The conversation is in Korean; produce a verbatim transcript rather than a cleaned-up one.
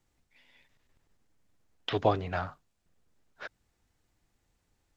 두 번이나.